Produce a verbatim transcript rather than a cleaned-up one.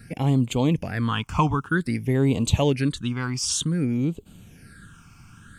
I am joined by my coworker, the very intelligent, the very smooth